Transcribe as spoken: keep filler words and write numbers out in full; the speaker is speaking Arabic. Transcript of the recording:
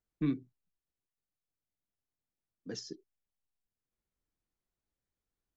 مم. بس